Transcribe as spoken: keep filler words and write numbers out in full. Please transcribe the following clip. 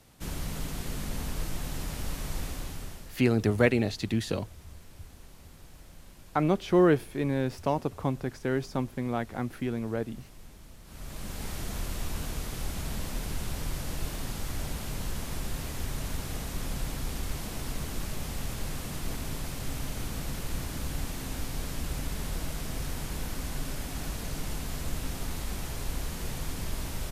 feeling the readiness to do so? I'm not sure if in a startup context there is something like I'm feeling ready.